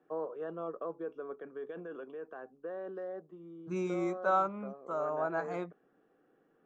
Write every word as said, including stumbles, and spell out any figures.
اه يا نهار ابيض لما كان بيغني الاغنيه بتاعت بلدي دي طنطا طنطا وانا وانا احب. احب